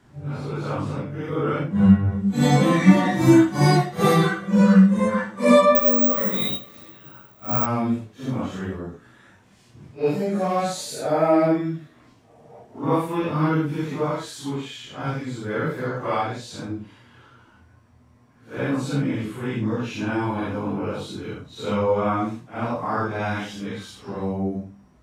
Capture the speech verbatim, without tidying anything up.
Słyszałem figury. Um, too much reverb. The thing costs um, roughly one hundred fifty bucks, which I think is a very fair price, and if they don't send me any free merch now, I don't know what else to do. So, um, L R Bash Mix Pro